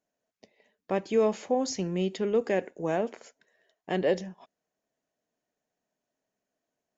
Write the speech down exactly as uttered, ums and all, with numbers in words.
But you are forcing me to look at wealth and at